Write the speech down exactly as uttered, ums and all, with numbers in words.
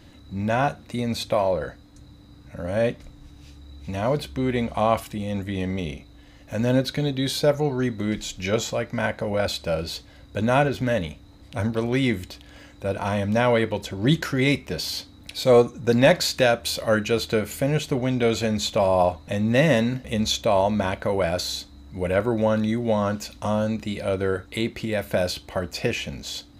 not the installer. All right. Now it's booting off the NVMe. And then it's going to do several reboots just like macOS does, but not as many. I'm relieved that I am now able to recreate this. So the next steps are just to finish the Windows install and then install macOS, whatever one you want, on the other A P F S partitions.